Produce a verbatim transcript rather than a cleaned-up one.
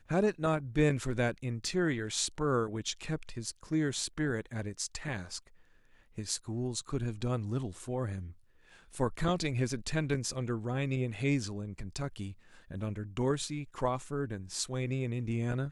Had it not been for that interior spur which kept his clear spirit at its task, his schools could have done little for him. For counting his attendance under Riney and Hazel in Kentucky, and under Dorsey, Crawford, and Swaney in Indiana,